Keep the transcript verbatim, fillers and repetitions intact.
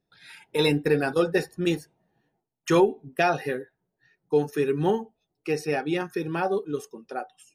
El entrenador de Smith, Joe Gallagher, confirmó que se habían firmado los contratos.